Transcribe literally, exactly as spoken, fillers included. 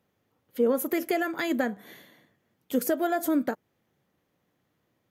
في وسط الكلام أيضا تكتب ولا تنطق.